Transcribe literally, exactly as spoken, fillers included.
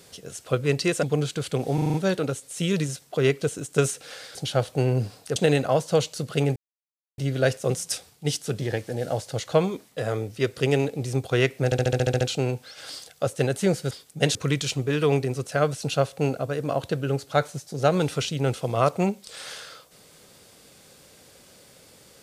Das Paul B N T ist eine Bundesstiftung Umwelt und das Ziel dieses Projektes ist es, Wissenschaften in den Austausch zu bringen, die vielleicht sonst nicht so direkt in den Austausch kommen. Ähm, wir bringen in diesem Projekt Menschen aus den Erziehungswissenschaften, menschenpolitischen Bildungen, den Sozialwissenschaften, aber eben auch der Bildungspraxis zusammen in verschiedenen Formaten.